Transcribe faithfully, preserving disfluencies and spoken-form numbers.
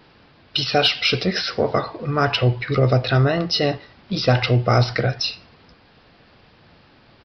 Pisarz przy tych słowach umaczał pióro w atramencie i zaczął bazgrać.